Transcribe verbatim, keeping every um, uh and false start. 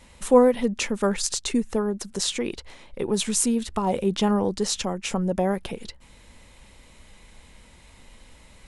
Before it had traversed two-thirds of the street, it was received by a general discharge from the barricade.